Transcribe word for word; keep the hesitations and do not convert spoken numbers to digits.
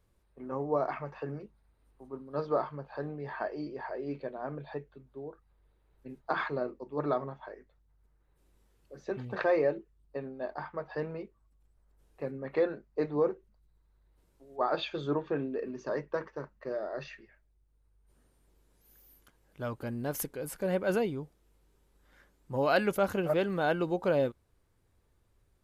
اللي هو احمد حلمي. وبالمناسبه احمد حلمي حقيقي حقيقي كان عامل حته دور من احلى الادوار اللي عملها في حياته. بس انت مم. تخيل ان احمد حلمي كان مكان ادوارد، وعاش في الظروف اللي اللي سعيد تكتك عاش فيها. لو كان نفس القصة كان هيبقى زيه. ما هو قال له في اخر الفيلم، قال له بكره هيبقى